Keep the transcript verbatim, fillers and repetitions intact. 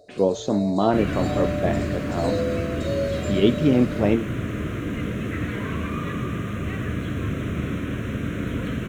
draw some money from her bank account. The A T M claimed